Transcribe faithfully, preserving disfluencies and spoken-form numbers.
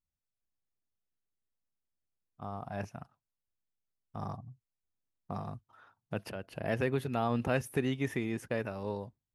हाँ ऐसा। हाँ। हाँ। अच्छा अच्छा, ऐसा ही कुछ नाम था, स्त्री की सीरीज का ही था वो।